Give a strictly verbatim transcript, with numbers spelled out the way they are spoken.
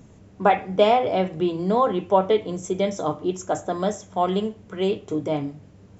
but there have been no reported incidents of its customers falling prey to them